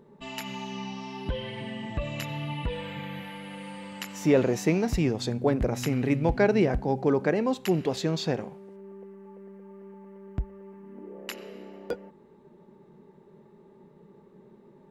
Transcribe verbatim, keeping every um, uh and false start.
Si el recién nacido se encuentra sin ritmo cardíaco, colocaremos puntuación cero.